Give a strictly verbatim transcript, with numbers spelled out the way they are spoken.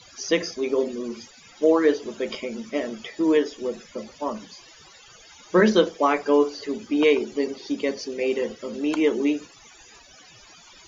six legal moves, four is with the king, and two is with the pawns. First, if black goes to b eight, then he gets mated immediately.